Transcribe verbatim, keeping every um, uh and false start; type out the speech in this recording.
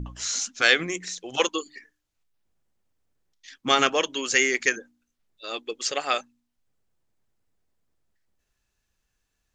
فاهمني؟ وبرضه ما انا برضه زي كده. آه، ب- بصراحه